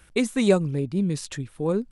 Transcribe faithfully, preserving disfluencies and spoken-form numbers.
Is the young lady Miss Trefoil?